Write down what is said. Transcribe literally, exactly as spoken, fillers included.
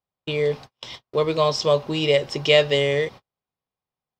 here where we're gonna smoke weed at together.